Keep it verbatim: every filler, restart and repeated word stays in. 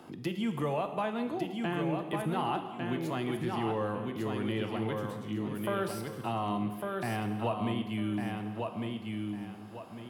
Did you grow up bilingual? Did you grow up bilingual? If not, which language is your your native language? Which is your first? Um, first, and what made you? And what made you? What made